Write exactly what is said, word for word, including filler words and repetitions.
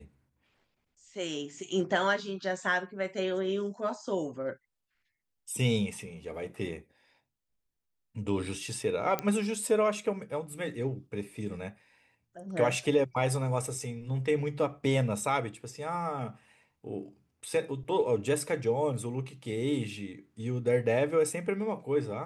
Sei. se- Então a gente já sabe que vai ter aí um crossover. Sim, sim, já vai ter. Do Justiceiro. Ah, mas o Justiceiro eu acho que é um, é um dos melhores. Eu prefiro, né? Porque eu Aham. acho que ele é mais um negócio assim, não tem muito a pena, sabe? Tipo assim, ah, o, o, to- o Jessica Jones, o Luke Cage e o Daredevil é sempre a mesma coisa.